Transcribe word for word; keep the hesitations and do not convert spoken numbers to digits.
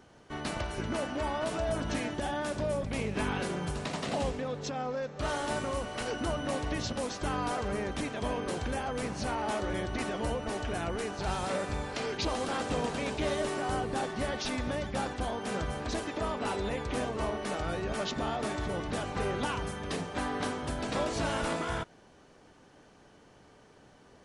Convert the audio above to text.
Non muoverti, devo mirare, oh mio cialetrano, non, non ti spostare, ti devo nuclearizzare, ti devo nuclearizzare. C'ho un'atomichetta da dieci megaton, se ti prova lei che un'onna, io la sparo in fronte a te là. Osama!